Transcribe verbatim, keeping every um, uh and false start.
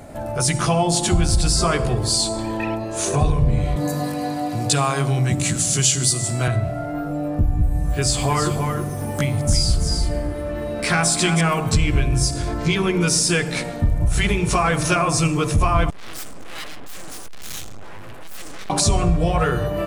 as he calls to his disciples, "Follow me, and I will make you fishers of men." His heart beats, casting out demons, healing the sick, feeding five thousand with five walks on water,